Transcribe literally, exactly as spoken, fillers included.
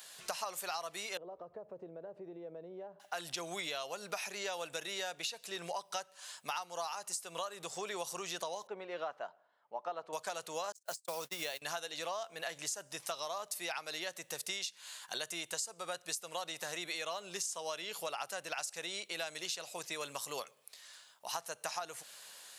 التحالف العربي إغلاق كافة المنافذ اليمنية الجوية والبحرية والبرية بشكل مؤقت مع مراعاة استمرار دخول وخروج طواقم الإغاثة. وقالت وكالة واس السعودية إن هذا الإجراء من أجل سد الثغرات في عمليات التفتيش التي تسببت باستمرار تهريب إيران للصواريخ والعتاد العسكري إلى ميليشيا الحوثي والمخلوع. وحث التحالف